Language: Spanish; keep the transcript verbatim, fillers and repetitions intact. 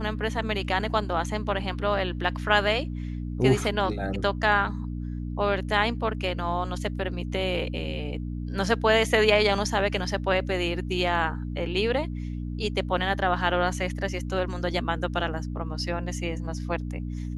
una empresa americana, y cuando hacen, por ejemplo, el Black Friday, que Uf, dice, no, claro. que toca overtime porque no, no se permite, eh, no se puede ese día, y ya uno sabe que no se puede pedir día eh, libre, y te ponen a trabajar horas extras y es todo el mundo llamando para las promociones y es más fuerte.